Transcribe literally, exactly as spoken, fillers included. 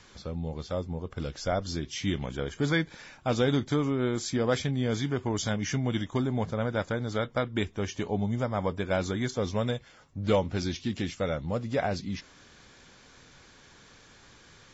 مثلا موقع سبز موقع پلاک سبز چیه ماجراش؟ بذارید از آقای دکتر سیاوش نیازی بپرسم. ایشون مدیر کل محترم دفتر نظارت بر بهداشت عمومی و مواد غذایی سازمان دامپزشکی کشورن. ما دیگه از ایش